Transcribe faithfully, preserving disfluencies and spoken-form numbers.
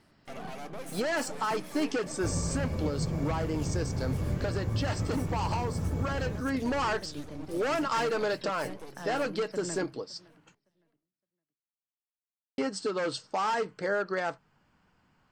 Yes, I think it's the simplest writing system because it just involves red and green marks, one item at a time. That'll get the simplest. Kids to those five paragraph